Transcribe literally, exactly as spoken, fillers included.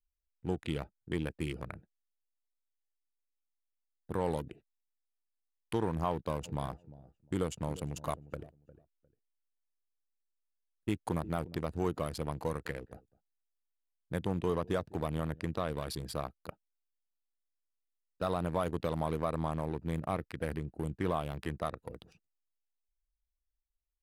Lukija Ville Tiihonen. Prologi. Turun hautausmaa, ylösnousemuskappeli. Ikkunat näyttivät huikaisevan korkeilta. Ne tuntuivat jatkuvan jonnekin taivaisiin saakka. Tällainen vaikutelma oli varmaan ollut niin arkkitehdin kuin tilaajankin tarkoitus.